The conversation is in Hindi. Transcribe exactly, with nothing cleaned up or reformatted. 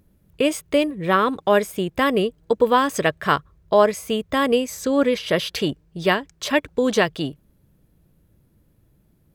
इस दिन राम और सीता ने उपवास रखा और सीता ने सूर्य षष्ठी या छठ पूजा की।